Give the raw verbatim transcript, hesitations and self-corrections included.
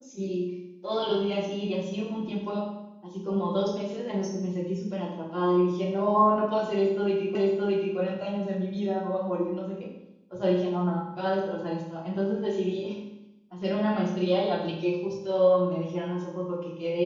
y todos los días ir y así hubo un tiempo, así como dos meses en los que me sentí súper atrapada y dije, no, no puedo hacer esto, de que cuarenta años de mi vida me voy a morir, no sé qué. O sea, dije, no, no, no, me va a destrozar esto. Entonces decidí hacer una maestría y apliqué justo, me dijeron hace poco que quedé